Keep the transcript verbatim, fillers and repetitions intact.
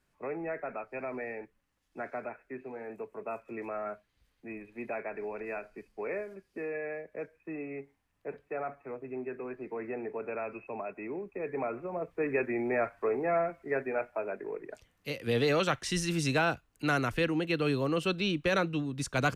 χρόνια. Καταφέραμε να κατακτήσουμε το πρωτάθλημα της Β' κατηγορίας της ΠΟΕΛ και έτσι, έτσι αναπτυρώθηκε και το ηθικό γενικότερα του σωματείου και ετοιμαζόμαστε για τη νέα χρονιά για την Α κατηγορία. Ε, βεβαίως, αξίζει φυσικά να αναφέρουμε και το γεγονός ότι πέραν του, της κατάκτησης